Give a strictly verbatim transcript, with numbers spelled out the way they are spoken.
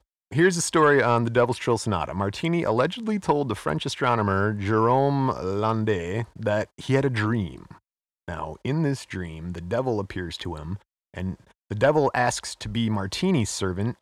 Here's a story on the Devil's Trill Sonata. Martini allegedly told the French astronomer Jérôme Landais that he had a dream. Now, in this dream, the devil appears to him, and the devil asks to be Martini's servant